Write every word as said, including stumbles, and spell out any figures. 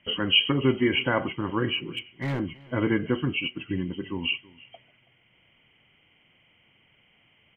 French furthered the establishment of races and evident differences between individuals.